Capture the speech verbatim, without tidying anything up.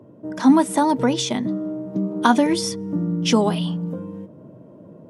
come with celebration. Others, joy.